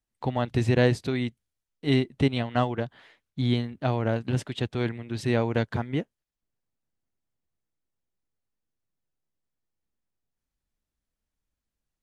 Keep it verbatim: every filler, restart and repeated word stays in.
como antes era esto y eh, tenía un aura y en- ahora la escucha todo el mundo, ese aura cambia.